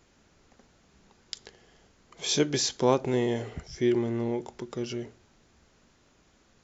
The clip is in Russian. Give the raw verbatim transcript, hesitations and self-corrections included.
все бесплатные фильмы на окко покажи